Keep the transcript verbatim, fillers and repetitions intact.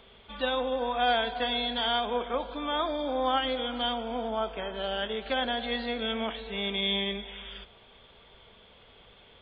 آتيناه حكما وعلما وكذلك نجزي المحسنين